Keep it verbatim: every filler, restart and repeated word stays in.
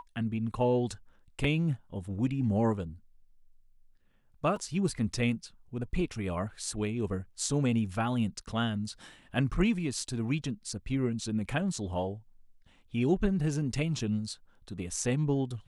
and been called King of Woody Morven. But he was content with a patriarch's sway over so many valiant clans, and previous to the regent's appearance in the council hall, he opened his intentions to the assembled